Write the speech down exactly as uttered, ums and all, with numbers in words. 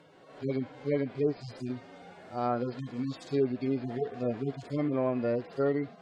Dragon, Dragon Place is uh, there's information too. You can use the, the vehicle terminal on the X thirty.